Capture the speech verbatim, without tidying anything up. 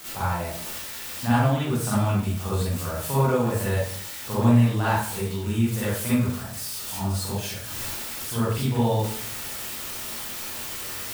by not only would someone be posing for a photo with it, but when they left, they'd leave their fingerprints on the sculpture. So where people